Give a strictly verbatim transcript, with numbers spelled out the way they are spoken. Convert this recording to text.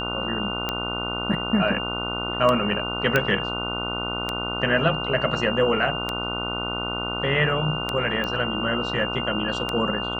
A ver. Ah, bueno, mira, ¿qué prefieres? Tener la, la capacidad de volar, pero volarías a la misma velocidad que caminas o corres.